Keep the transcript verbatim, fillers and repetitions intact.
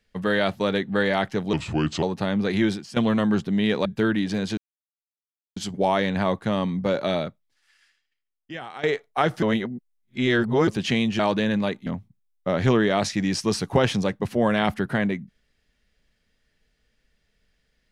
very athletic, very active, lifts weights all the time. Like he was at similar numbers to me at like thirties, and it's just, it's just why and how come. But uh, yeah, I I feel you're going with the change dialed in, and like you know, uh, Hillary asked you these lists of questions like before and after, kind of